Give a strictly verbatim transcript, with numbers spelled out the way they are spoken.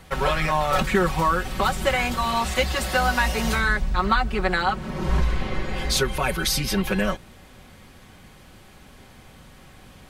I'm running on pure heart. Busted ankle, stitch is still in my finger. I'm not giving up. Survivor season finale.